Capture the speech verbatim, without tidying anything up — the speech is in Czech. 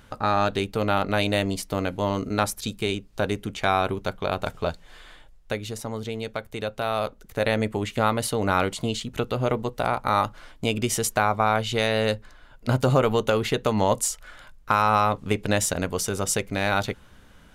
a dej to na, na jiné místo, nebo nastříkej tady tu čáru takhle a takhle. Takže samozřejmě pak ty data, které my používáme, jsou náročnější pro toho robota a někdy se stává, že na toho robota už je to moc a vypne se nebo se zasekne a řekne,